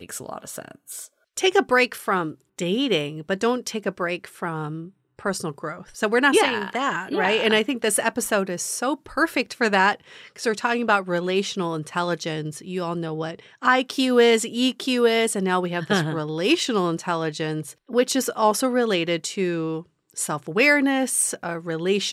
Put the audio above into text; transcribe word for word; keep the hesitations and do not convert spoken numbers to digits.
makes a lot of sense. Take a break from dating, but don't take a break from personal growth. So we're not yeah. saying that, yeah. right? And I think this episode is so perfect for that because we're talking about relational intelligence. You all know what I Q is, E Q is, and now we have this relational intelligence, which is also related to self-awareness, uh, relation